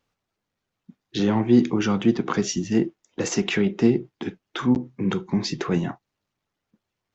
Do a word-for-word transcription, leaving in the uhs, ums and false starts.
J'ai envie aujourd'hui de préciser la sécurité de tous nos concitoyens.